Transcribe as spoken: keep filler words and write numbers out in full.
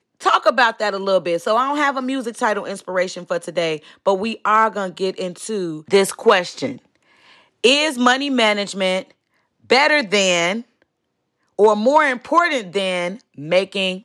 talk about that a little bit. So I don't have a music title inspiration for today, but we are going to get into this question. Is money management better than or more important than making